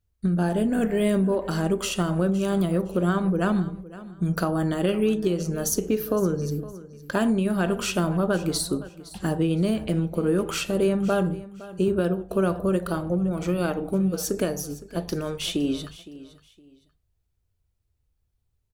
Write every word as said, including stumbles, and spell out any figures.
Mbare n'orurembo aharikushangwa emyanya y'okuramburamu nka Wanare Regions na Sipi Falls, kandi niyo harikushangwa abagisu abaine emikoro y'okushara embaru ei barikukora kworeka ngu omwojo yaruga omu busigazi hati n'omushaija.